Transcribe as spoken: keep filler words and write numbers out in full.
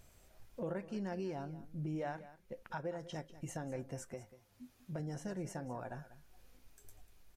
Horrekin agian bihar aberatsak izan gaitezke, baina zer izango gara?